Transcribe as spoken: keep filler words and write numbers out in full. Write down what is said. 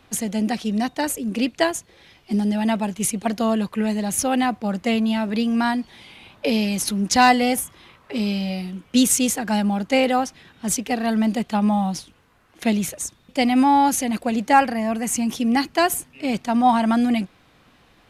setenta gimnastas inscriptas, en donde van a participar todos los clubes de la zona, Porteña, Brinkman, eh, Sunchales, eh, Pisis, acá de Morteros, así que realmente estamos felices. Tenemos en Escuelita alrededor de cien gimnastas, eh, estamos armando un,